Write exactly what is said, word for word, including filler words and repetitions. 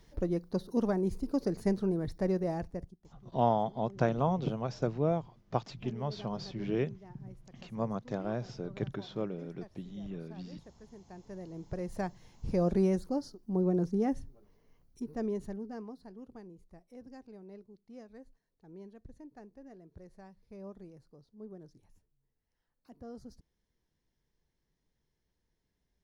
Proyectos urbanísticos del Centro Universitario de Arte et Arquitectura. En, en Thaïlande, j'aimerais savoir particulièrement sur un sujet qui moi m'intéresse, quel que soit le, le pays euh, visité. Representante de la empresa Georriesgos, muy buenos días. Y también saludamos al urbanista Edgar Leonel Gutiérrez, también representante de la empresa Georriesgos. Muy buenos días. A todos ustedes.